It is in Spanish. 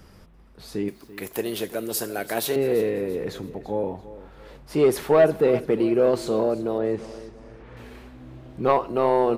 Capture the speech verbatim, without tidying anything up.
Sí, que estén inyectándose en la calle es un poco... Sí, es fuerte, es peligroso, no es... No, no,